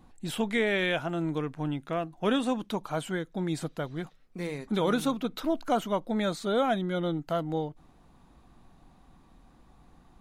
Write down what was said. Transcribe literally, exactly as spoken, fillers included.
이 소개하는 걸 보니까 어려서부터 가수의 꿈이 있었다고요? 네. 근데 어려서부터 트롯 가수가 꿈이었어요? 아니면은 다 뭐